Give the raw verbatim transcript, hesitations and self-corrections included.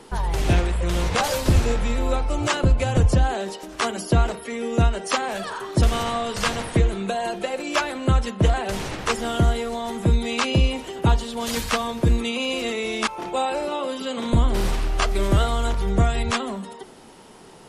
Everything about it with you, I could never get attached. When I start to feel unattached, somehow I was in a feeling bad. Baby, I am not your dad. That's not all you want from me. I just want your company. Why you always in a mood? Fucking around, acting right now.